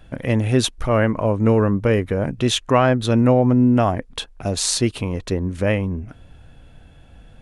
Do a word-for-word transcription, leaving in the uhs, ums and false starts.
in his poem of Norumbega, describes a Norman knight as seeking it in vain.